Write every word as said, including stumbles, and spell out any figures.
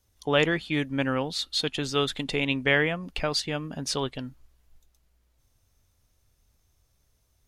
Lighter-hued minerals, such as those containing barium, calcium, and silicon.